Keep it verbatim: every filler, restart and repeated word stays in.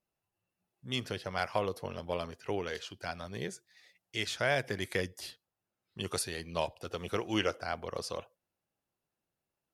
mint hogyha már hallott volna valamit róla, és utána néz, és ha eltelik egy, mondjuk azt, hogy egy nap, tehát amikor újra táborozol,